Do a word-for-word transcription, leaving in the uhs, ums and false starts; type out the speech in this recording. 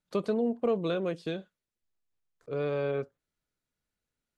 Tô tendo um problema aqui. É,